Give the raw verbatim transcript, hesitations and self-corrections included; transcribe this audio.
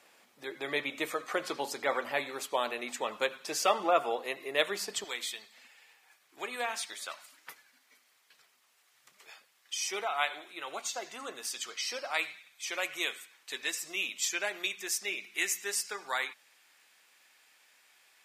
there, there may be different principles that govern how you respond in each one. But to some level, in, in every situation, what do you ask yourself? Should I, you know, what should I do in this situation? Should I, should I give to this need? Should I meet this need? Is this the right